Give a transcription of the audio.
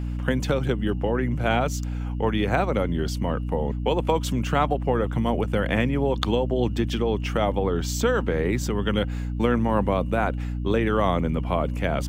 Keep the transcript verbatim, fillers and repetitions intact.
printout of your boarding pass, or do you have it on your smartphone? Well, the folks from Travelport have come out with their annual Global Digital Traveler Survey, so we're going to learn more about that later on in the podcast.